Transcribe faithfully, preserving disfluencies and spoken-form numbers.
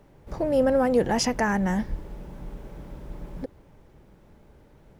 พรุ่งนี้มันวันหยุดราชการนะ